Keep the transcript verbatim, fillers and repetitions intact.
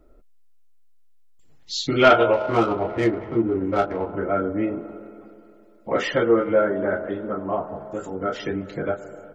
بسم الله الرحمن الرحيم. الحمد لله رب العالمين، وأشهد أن لا إله إلا الله وحده لا شريك له،